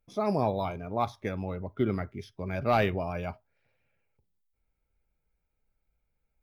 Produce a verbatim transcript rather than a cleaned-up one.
samanlainen laskelmoiva kylmäkiskoinen raivaaja.